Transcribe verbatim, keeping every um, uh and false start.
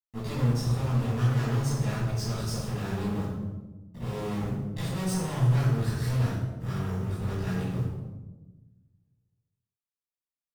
ودايما نتفكرها من المعنى المناسب يعني نتلخص في العليمة. إحنا نسمع بعض من الخلال مع الخلال العليمة.